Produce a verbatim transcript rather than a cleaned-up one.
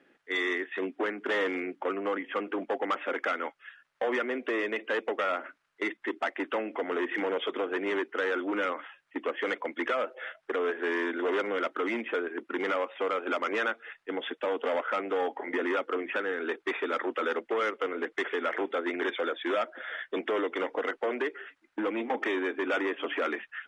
eh, se encuentren con un horizonte un poco más cercano. Obviamente en esta época este paquetón, como le decimos nosotros, de nieve trae algunas situaciones complicadas, pero desde el gobierno de la provincia, desde primeras horas de la mañana, hemos estado trabajando con Vialidad Provincial en el despeje de la ruta al aeropuerto, en el despeje de las rutas de ingreso a la ciudad, en todo lo que nos corresponde, lo mismo que desde el área de sociales.